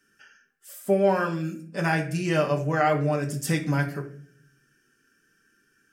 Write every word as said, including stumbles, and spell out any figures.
form an idea of where I wanted to take my career.